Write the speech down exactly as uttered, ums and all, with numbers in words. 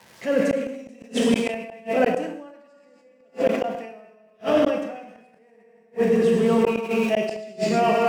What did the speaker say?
kind of taking into this weekend, but I did want to just give a quick update on how my time has been with this Realme X two Pro.